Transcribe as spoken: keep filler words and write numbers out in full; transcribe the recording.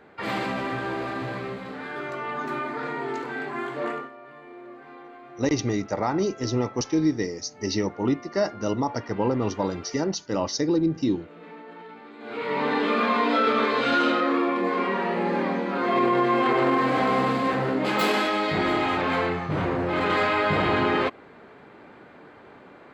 L'eix mediterrani és una qüestió d'idees, de geopolítica, del mapa que volem els valencians per al segle vint-i-u.